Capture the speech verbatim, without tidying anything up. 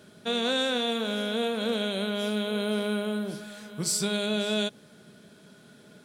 Hüseyin